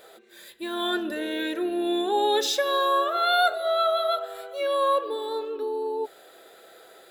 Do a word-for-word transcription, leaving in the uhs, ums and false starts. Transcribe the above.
Yanderu